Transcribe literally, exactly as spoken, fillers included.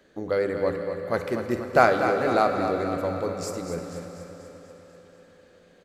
comunque avere qual- qualche dettaglio nell'abito che mi fa un po' distinguere.